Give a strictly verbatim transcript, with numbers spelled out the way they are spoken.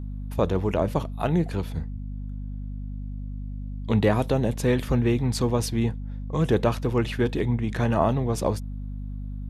Der wurde einfach angegriffen. Und der hat dann erzählt von wegen sowas wie, oh, der dachte wohl, ich würde irgendwie, keine Ahnung, was aus